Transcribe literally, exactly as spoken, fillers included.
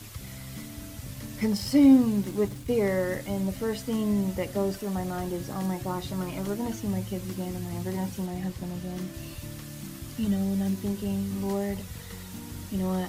consumed with fear, and the first thing that goes through my mind is, oh my gosh, am I ever going to see my kids again? Am I ever going to see my husband again? You know, and I'm thinking, Lord, you know what,